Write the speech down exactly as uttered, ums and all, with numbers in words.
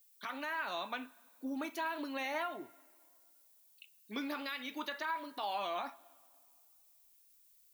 ครั้งหน้าเหรอมันกูไม่จ้างมึงแล้วมึงทำงานอย่างนี้กูจะจ้างมึงต่อเหรอ